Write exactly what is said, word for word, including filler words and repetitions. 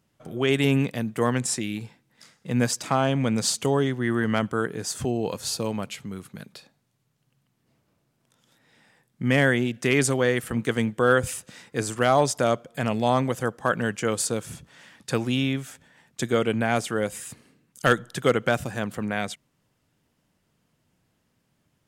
waiting and dormancy in this time when the story we remember is full of so much movement. Mary, days away from giving birth, is roused up and along with her partner Joseph to leave to go to Nazareth, or to go to Bethlehem from Nazareth.